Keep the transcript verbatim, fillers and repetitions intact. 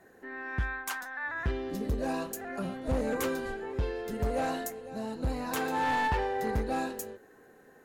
Did it,